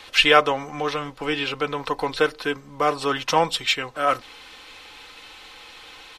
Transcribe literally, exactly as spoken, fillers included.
przyjadą, możemy powiedzieć, że będą to koncerty bardzo liczących się artystów.